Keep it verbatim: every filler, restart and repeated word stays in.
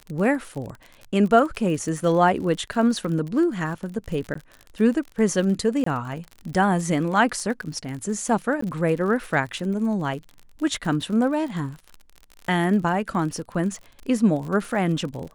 Wherefore, in both cases the light which comes from the blue half of the paper through the prism to the eye does, in like circumstances, suffer a greater refraction than the light which comes from the red half, and by consequence is more refrangible.